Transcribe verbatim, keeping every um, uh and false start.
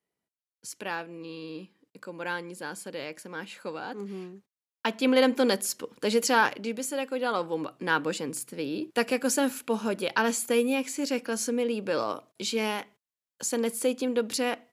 správný jako morální zásady, jak se máš chovat. Mm-hmm. A tím lidem to necpu. Takže třeba, když by se jako dělalo o náboženství, tak jako jsem v pohodě, ale stejně, jak jsi řekla, se mi líbilo, že se necítím dobře